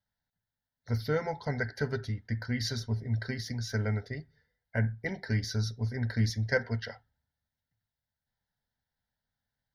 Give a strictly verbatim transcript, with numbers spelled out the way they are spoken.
The thermal conductivity decreases with increasing salinity and increases with increasing temperature.